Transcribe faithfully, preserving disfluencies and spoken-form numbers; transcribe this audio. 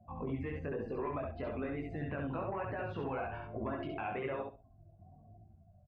His Excellency Robert Kyagulanyi Ssentamu nga bw'ataasobola kuba nti abeerawo